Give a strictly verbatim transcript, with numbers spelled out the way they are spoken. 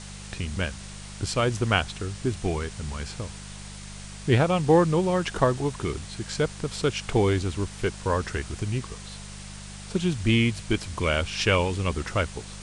Fifteen men, besides the master, his boy, and myself. We had on board no large cargo of goods, except of such toys as were fit for our trade with the negroes, such as beads, bits of glass, shells, and other trifles.